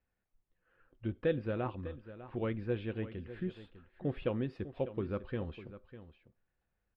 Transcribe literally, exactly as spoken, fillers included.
De telles alarmes, pour exagérées qu'elles fussent, confirmaient ses propres appréhensions.